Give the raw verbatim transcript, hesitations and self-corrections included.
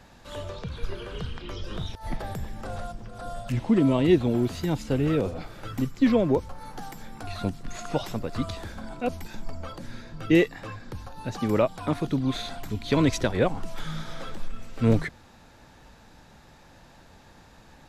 Du coup les mariés ils ont aussi installé euh, des petits jeux en bois qui sont fort sympathiques. Hop. Et à ce niveau là un photobooth donc qui est en extérieur. Donc